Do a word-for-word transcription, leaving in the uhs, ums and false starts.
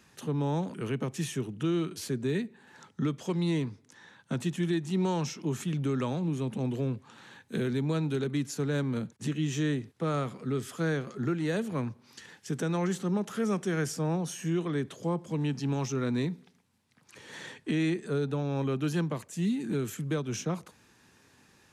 autrement répartis sur deux C D. Le premier, intitulé « Dimanche au fil de l'an », nous entendrons euh, les moines de l'abbaye de Solesmes dirigés par le frère Lelièvre. C'est un enregistrement très intéressant sur les trois premiers dimanches de l'année. Et euh, dans la deuxième partie, euh, Fulbert de Chartres